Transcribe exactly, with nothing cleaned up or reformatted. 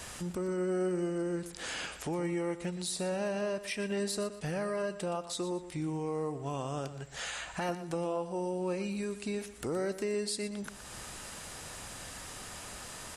birth. For your conception is a paradoxal pure one, and the whole way you give birth is in